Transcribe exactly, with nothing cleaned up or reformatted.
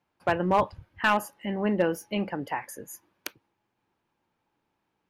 by the Malt, House and Windows income taxes.